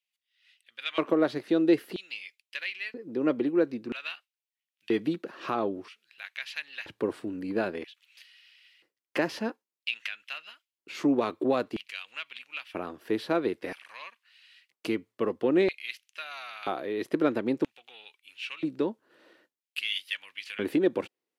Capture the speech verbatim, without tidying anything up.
Empezamos con la sección de cine, tráiler de una película titulada The Deep House, la casa en las profundidades. Casa encantada subacuática, una película francesa de terror que propone esta, este planteamiento un poco insólito que ya hemos visto en el cine por